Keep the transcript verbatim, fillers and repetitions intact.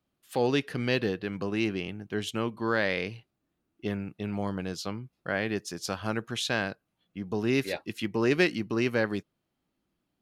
fully committed in believing. There's no gray in in Mormonism, right? It's it's a hundred percent. You believe yeah. if you believe it, you believe everything.